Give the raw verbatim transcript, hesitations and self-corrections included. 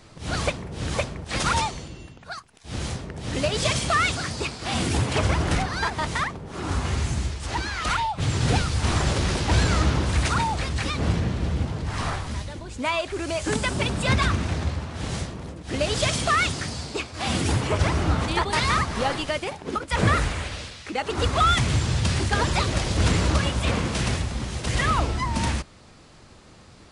블레이저 스파이크! 나의 부름에 응답할지어다! 블레이저 스파이크! 어딜 보나? 여기거든? 꼼짝마! 그라비티 볼! 깜짝!